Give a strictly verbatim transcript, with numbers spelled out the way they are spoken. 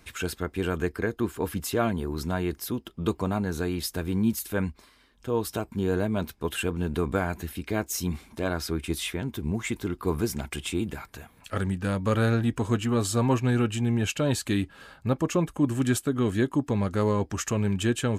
przez papieża dekretów oficjalnie uznaje cud dokonany za jej wstawiennictwem. To ostatni element potrzebny do beatyfikacji. Teraz Ojciec Święty musi tylko wyznaczyć jej datę. Armida Barelli pochodziła z zamożnej rodziny mieszczańskiej. Na początku dwudziestego wieku pomagała opuszczonym dzieciom